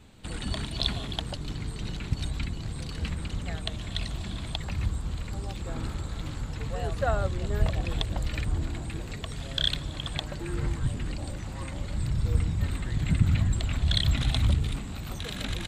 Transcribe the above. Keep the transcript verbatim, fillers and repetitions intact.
Sorry, no.